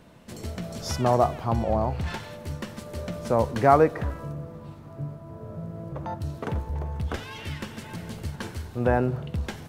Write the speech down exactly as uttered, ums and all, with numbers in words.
Smell that palm oil. So garlic, and then